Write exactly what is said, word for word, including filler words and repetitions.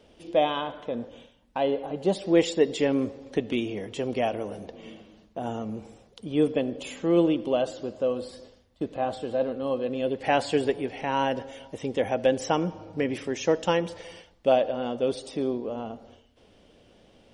back, and I, I just wish that Jim could be here, Jim Gatterland. Um, you've been truly blessed with those two pastors. I don't know of any other pastors that you've had. I think there have been some, maybe for short times, but uh, those two uh,